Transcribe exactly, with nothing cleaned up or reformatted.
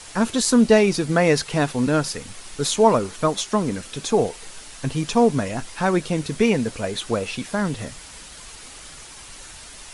After some days of Maya's careful nursing, the swallow felt strong enough to talk, and he told Maya how he came to be in the place where she found him.